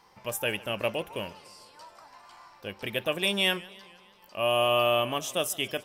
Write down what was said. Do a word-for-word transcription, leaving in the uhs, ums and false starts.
поставить на обработку. Так, приготовление. Манштатские котлеты.